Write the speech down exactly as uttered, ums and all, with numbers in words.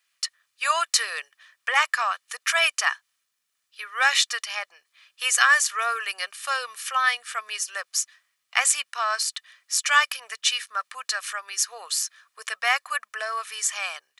Your turn, Blackheart the traitor." He rushed at Haddon, his eyes rolling and foam flying from his lips, as he passed, striking the chief Maputa from his horse with a backward blow of his hand.